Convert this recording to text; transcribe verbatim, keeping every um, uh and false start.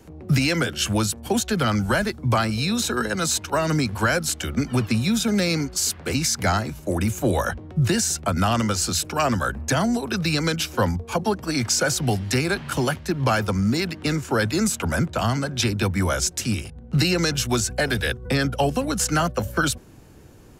The image was posted on Reddit by user and astronomy grad student with the username Space Guy forty-four. This anonymous astronomer downloaded the image from publicly accessible data collected by the Mid-Infrared Instrument on the J W S T. The image was edited, and although it's not the first